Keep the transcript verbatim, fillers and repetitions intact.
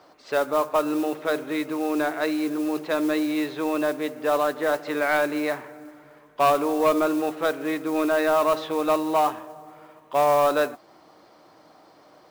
سبق المفردون أي المتميزون بالدرجات العالية. قالوا: وما المفردون يا رسول الله؟ قال: